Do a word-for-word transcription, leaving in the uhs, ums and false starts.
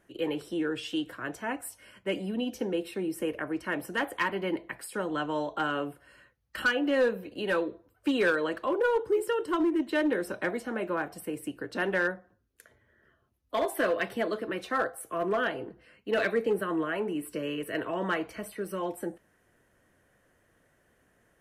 in a he or she context that you need to make sure you say it every time. So that's added an extra level of kind of, you know, fear, like, oh no, please don't tell me the gender. So every time I go, I have to say secret gender. Also, I can't look at my charts online. You know, everything's online these days, and all my test results and